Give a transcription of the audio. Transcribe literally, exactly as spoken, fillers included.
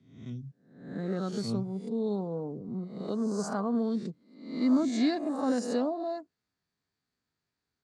Ele era uma pessoa muito... Eu não gostava muito. E no dia que ele faleceu, né?